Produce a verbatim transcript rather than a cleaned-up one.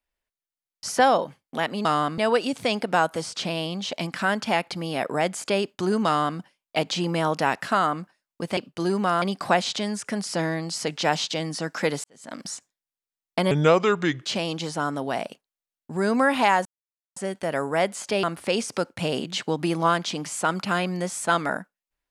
So let me mom know what you think about this change and contact me at redstatebluemom at gmail dot com with a Blue Mom any questions, concerns, suggestions, or criticisms. And another big change is on the way. Rumor has it that a Red State Mom Facebook page will be launching sometime this summer.